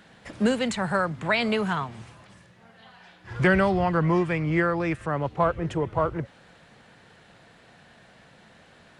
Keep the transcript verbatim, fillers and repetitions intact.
move into her brand new home. They're no longer moving yearly from apartment to apartment.